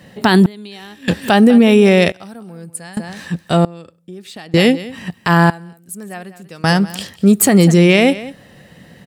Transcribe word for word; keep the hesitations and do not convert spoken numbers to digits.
Pandémia. Pandémia je ohromujúca. Uh, je všade a sme zavretí doma. Nič sa nedeje.